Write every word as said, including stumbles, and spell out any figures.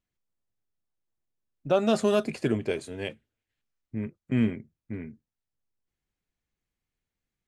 だんだんそうなってきてるみたいですよね。うん、うん、うん。